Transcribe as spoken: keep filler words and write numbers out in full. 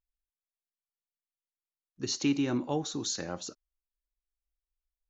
The stadium also serves